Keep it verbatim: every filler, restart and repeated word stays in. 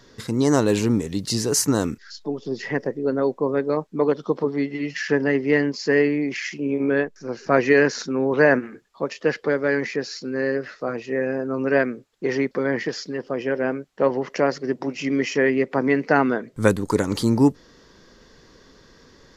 nie należy mylić ze snem. Z punktu widzenia takiego naukowego mogę tylko powiedzieć, że najwięcej śnimy w fazie snu R E M, choć też pojawiają się sny w fazie non-R E M. Jeżeli pojawiają się sny w fazie R E M, to wówczas, gdy budzimy się, je pamiętamy. Według rankingu